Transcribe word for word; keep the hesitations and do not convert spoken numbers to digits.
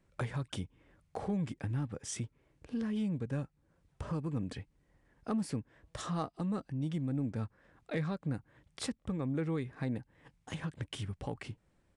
ꯑꯩꯍꯥꯛꯀꯤ ꯈꯣꯡꯒꯤ ꯑꯅꯥꯕ ꯑꯁꯤ ꯂꯥꯌꯦꯡꯕꯗ ꯐꯕ ꯉꯝꯗ꯭ꯔꯦ ꯑꯃꯁꯨꯡ ꯊꯥ ꯑꯃ ꯑꯅꯤꯒꯤ ꯃꯅꯨꯡꯗ ꯑꯩꯍꯥꯛꯅ ꯆꯠꯄ ꯉꯝꯂꯔꯣꯏ ꯍꯥꯏꯅ ꯑꯩꯍꯥꯛꯅ ꯀꯤꯕ ꯐꯥꯎꯈꯤ ꯫